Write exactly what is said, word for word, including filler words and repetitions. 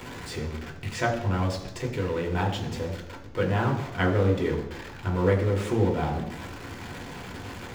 to, except when I was particularly imaginative. But now, I really do. I'm a regular fool about it.